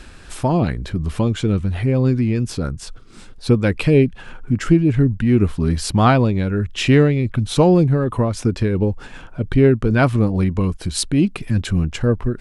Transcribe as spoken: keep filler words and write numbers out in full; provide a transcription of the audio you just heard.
fine to the function of inhaling the incense, so that Kate, who treated her beautifully, smiling at her, cheering and consoling her across the table, appeared benevolently both to speak and to interpret